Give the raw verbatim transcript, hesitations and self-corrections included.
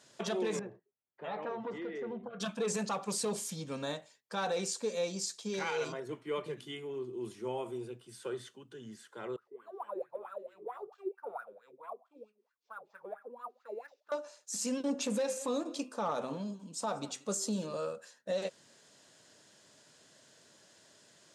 pode apresentar. É aquela música que você não pode apresentar pro seu filho, né? Cara, é isso que... É isso que cara, é... mas o pior é que aqui os, os jovens aqui só escutam isso, cara. Se não tiver funk, cara, não, sabe? Tipo assim... É...